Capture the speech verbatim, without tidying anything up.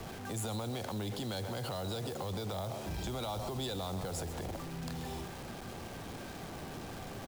इस ज़मन में अमरीकी महकमा ख़ारजा के अहदेदार जुमेरात को भी ऐलान कर सकते हैं।